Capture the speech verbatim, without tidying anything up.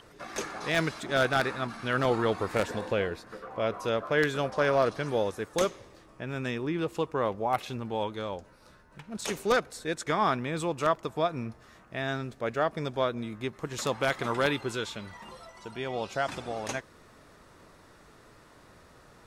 amateur, uh, not um, there are no real professional players, but uh, players who don't play a lot of pinball is they flip, and then they leave the flipper up watching the ball go. Once you flipped, it's gone. You may as well drop the button, and by dropping the button, you get put yourself back in a ready position to be able to trap the ball.